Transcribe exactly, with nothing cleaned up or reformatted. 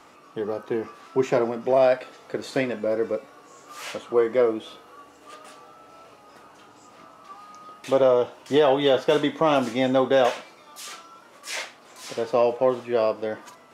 Yeah, right there. Wish I'd have went black. Could have seen it better, but that's the way it goes. But uh, yeah, oh yeah, it's got to be primed again, no doubt. But that's all part of the job there.